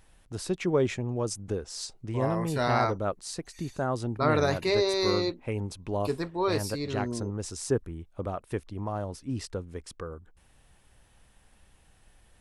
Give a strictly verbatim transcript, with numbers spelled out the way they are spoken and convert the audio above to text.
The situation was this. The wow, enemy o sea, had about sixty thousand men at Vicksburg, Haynes Bluff, and at Jackson, Mississippi, about fifty miles east of Vicksburg.